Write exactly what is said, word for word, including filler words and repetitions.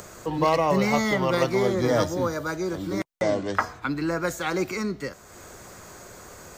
المباراة وحطم الرقم القياسي. ابويا باقي له اثنين. الحمد لله. بس عليك انت.